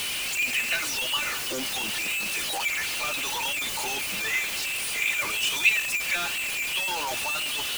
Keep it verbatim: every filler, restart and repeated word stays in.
Intentaron domar un continente con el respaldo económico de la Unión Soviética y todos los bandos